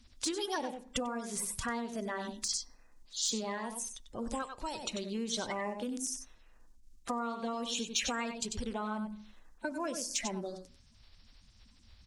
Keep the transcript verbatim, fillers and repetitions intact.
Doing out of doors this time of the night?" she asked, but without quite her usual arrogance, for although she tried to put it on, her voice trembled.